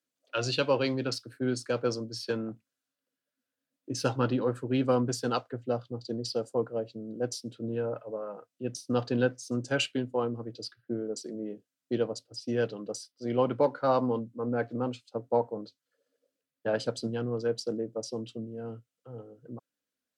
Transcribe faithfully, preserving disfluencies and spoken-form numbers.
Also, ich habe auch irgendwie das Gefühl, es gab ja so 'n bisschen ich sage mal, die Euphorie war 'n bisschen abgeflacht nach dem nicht so erfolgreichen letzten Turnier, aber jetzt nach den letzten Testspielen vor allem habe ich das Gefühl, dass irgendwie wieder was passiert und dass die Leute Bock haben und man merkt, die Mannschaft hat Bock und ja, ich habe es im Januar selbst erlebt, was so 'n Turnier, äh, immer